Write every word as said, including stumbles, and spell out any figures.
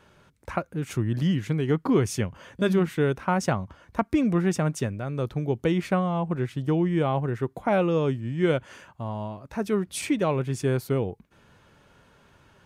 它属于李宇春的一个个性，那就是他想他并不是想简单的通过悲伤啊或者是忧郁啊或者是快乐愉悦啊、呃，他就是去掉了这些所有